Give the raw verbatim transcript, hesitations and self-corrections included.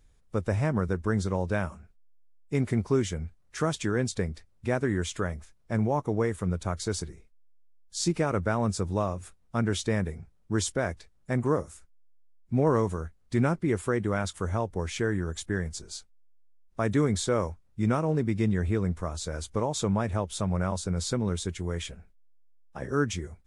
but the hammer that brings it all down. In conclusion, trust your instinct, gather your strength, and walk away from the toxicity. Seek out a balance of love, understanding, respect, and growth. Moreover, do not be afraid to ask for help or share your experiences. By doing so, you not only begin your healing process but also might help someone else in a similar situation. I urge you,